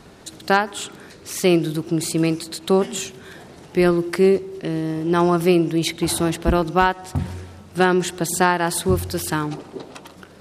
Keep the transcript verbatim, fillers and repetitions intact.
deputados, sendo do conhecimento de todos, pelo que, não havendo inscrições para o debate, vamos passar à sua votação.